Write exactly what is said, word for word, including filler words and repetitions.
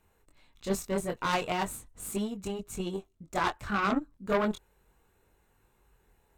Just visit I S C D T dot com. Go and